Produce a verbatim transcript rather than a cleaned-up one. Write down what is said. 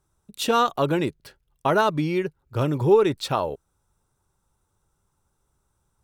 ઈચ્છા અગણિત, અડાબીડ, ઘનઘોર ઈચ્છાઓ.